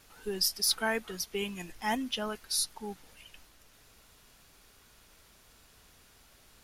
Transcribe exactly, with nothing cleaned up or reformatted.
who is described as being an angelic schoolboy.